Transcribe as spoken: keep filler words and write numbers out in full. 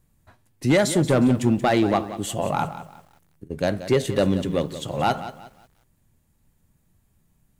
dia sudah menjumpai waktu sholat, gitu kan? Dia sudah menjumpai waktu sholat,